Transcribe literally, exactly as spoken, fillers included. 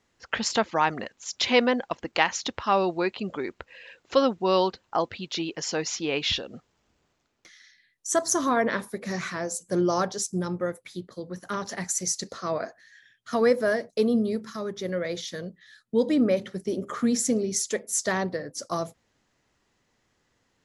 Christoph Reimnitz, chairman of the Gas to Power Working Group for the World L P G Association. Sub-Saharan Africa has the largest number of people without access to power. However, any new power generation will be met with the increasingly strict standards of